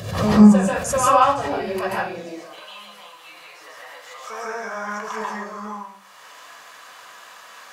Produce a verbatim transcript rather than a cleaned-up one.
So, so, so I'll tell you what have you do.